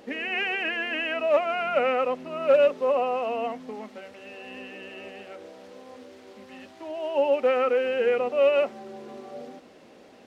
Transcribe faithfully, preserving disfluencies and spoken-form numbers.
Vi stod där